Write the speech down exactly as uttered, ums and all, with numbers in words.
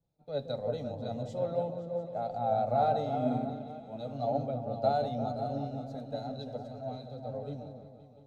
de terrorismo, o sea, no solo agarrar y poner una bomba, explotar y matar un centenar de personas en acto de terrorismo.